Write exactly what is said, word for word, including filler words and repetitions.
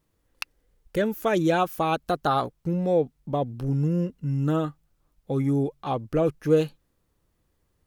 Kem faya fa tata kumo babunu na oyo ablau chwe